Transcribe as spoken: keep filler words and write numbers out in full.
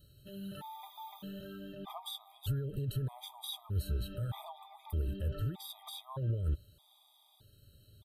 House of Israel International Services are held weekly at three six zero one